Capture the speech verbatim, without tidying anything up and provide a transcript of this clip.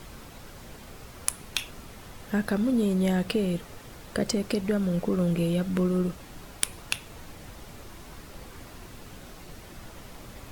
Akamunyeenye akeeru kateekeddwa mu nkulungo eya bbululu.